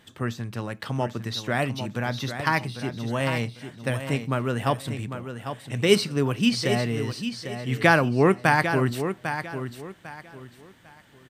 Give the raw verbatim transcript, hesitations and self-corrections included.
person to like come up with this strategy, but I've just packaged it in a way that I think might really help some people. And basically what he said is you've got to work backwards, work backwards, work backwards.